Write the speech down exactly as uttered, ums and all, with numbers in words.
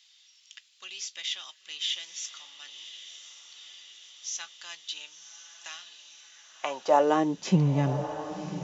Police Special Operations Command, Saka Jim Ta, and Jalan Chingyam.